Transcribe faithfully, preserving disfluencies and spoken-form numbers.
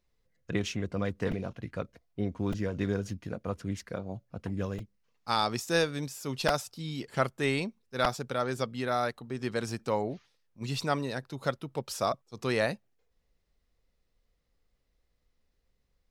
riešime tam aj témy napríklad inklúzia, diverzity na pracoviskách a tak ďalej. A vy jste vím, součástí charty, která se právě zabírá jakoby diverzitou. Můžeš nám nějak tu chartu popsat? Co to je?